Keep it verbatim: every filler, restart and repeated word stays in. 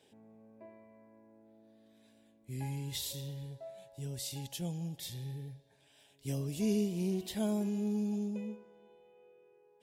于是游戏终止，又一场